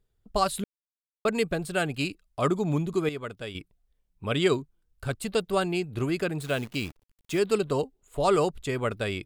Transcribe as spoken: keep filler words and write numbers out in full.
పాస్లు పవర్ని పెంచడానికి అడుగు ముందుకు వేయబడతాయి మరియు ఖచ్చితత్వాన్ని ధృవీకరించడానికి చేతులతో ఫాలో అప్ చేయబడతాయి.